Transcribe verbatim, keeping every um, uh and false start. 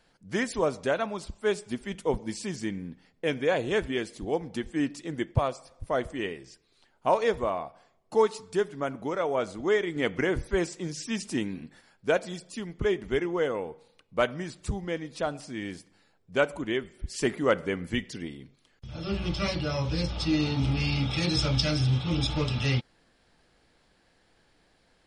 This was Dynamo's first defeat of the season and their heaviest home defeat in the past five years. However, coach David Mangora was wearing a brave face, insisting that his team played very well but missed too many chances that could have secured them victory. I thought we tried our best and we created some chances we couldn't score today.